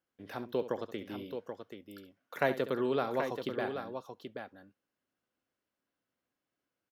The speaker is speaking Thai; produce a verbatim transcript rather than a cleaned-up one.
ทำตัวปกติดีทำตัวปกติดีใครจะไปรู้ล่ะว่าเขาคิดแบบนั้นว่าเขาคิดแบบนั้น